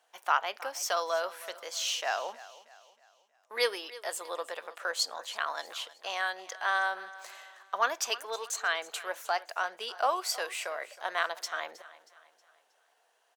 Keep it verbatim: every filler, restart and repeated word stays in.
I thought I'd go solo for this show, really as a little bit of a personal challenge, and um, I want to take a little time to reflect on the oh-so-short amount of time